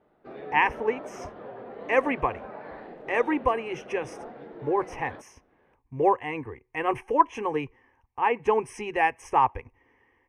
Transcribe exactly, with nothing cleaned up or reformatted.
athletes, everybody, everybody is just more tense, more angry. And unfortunately, I don't see that stopping.